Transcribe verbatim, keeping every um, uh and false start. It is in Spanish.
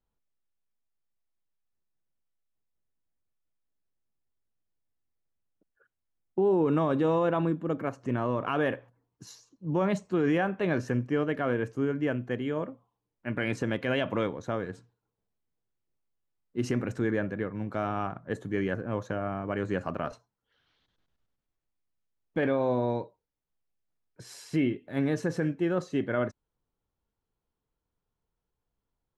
Uh, no, yo era muy procrastinador. A ver, s- buen estudiante en el sentido de que, a ver, estudio el día anterior, en plan, y se me queda y apruebo, ¿sabes? Y siempre estudio el día anterior, nunca estudié días, o sea, varios días atrás. Pero sí, en ese sentido sí, pero a ver,